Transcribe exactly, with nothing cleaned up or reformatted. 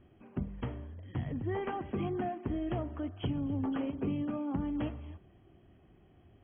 नजरों से नजरों को चूम ले दीवाने।